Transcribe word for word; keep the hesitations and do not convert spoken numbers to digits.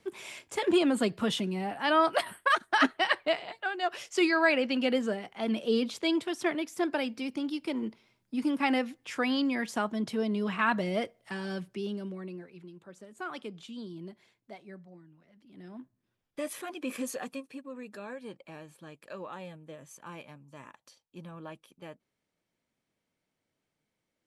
ten p m is like pushing it. I don't I don't know. So you're right. I think it is a an age thing to a certain extent, but I do think you can you can kind of train yourself into a new habit of being a morning or evening person. It's not like a gene that you're born with, you know? That's funny because I think people regard it as like, oh, I am this, I am that. You know, like that